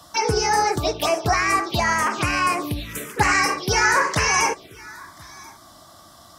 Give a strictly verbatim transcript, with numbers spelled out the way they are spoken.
Music and clap your hands.